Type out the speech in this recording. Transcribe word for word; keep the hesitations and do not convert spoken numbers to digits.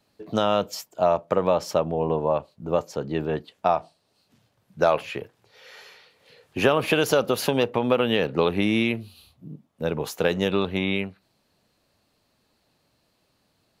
pätnásť a prvá Samuelova dvadsaťdeväť a ďalšie. Žalm šedesťaosem je pomerne dlhý, nebo stredne dlhý.